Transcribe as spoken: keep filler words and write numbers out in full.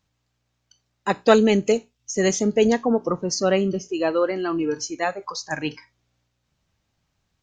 Actualmente se desempeña como profesor e investigador en la Universidad de Costa Rica.